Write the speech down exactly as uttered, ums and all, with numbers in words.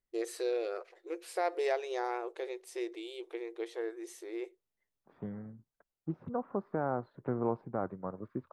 Essa, muito saber alinhar o que a gente seria, o que a gente gostaria de ser. Sim. E se não fosse a super velocidade, mano, você